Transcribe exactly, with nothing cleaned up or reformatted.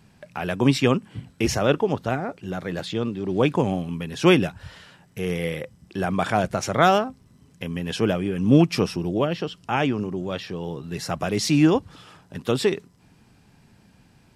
a la Comisión es saber cómo está la relación de Uruguay con Venezuela. Eh, la embajada está cerrada, en Venezuela viven muchos uruguayos, hay un uruguayo desaparecido, entonces